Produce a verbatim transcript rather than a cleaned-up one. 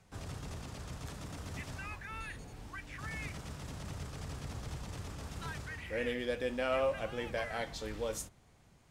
For any of you that didn't know, I believe that actually was